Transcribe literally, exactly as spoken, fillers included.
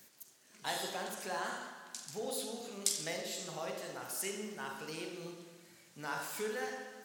Also ganz klar, wo suchen Menschen heute nach Sinn, nach Leben, nach Fülle?